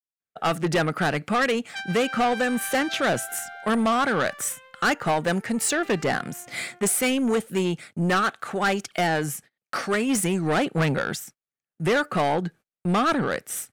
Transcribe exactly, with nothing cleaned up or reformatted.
of the Democratic Party, they call them centrists or moderates. I call them conservadems. The same with the not quite as crazy right-wingers. They're called moderates.